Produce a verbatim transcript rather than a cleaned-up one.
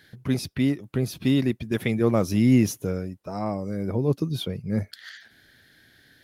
o príncipe, o príncipe Philip defendeu o nazista e tal, né? Rolou tudo isso aí, né?